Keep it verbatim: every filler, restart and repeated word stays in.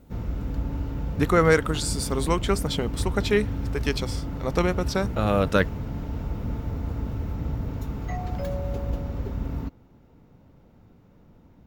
Děkujeme, Jirko, že jsi se rozloučil s našimi posluchači. Teď je čas na tobě, Petře. Uh, tak.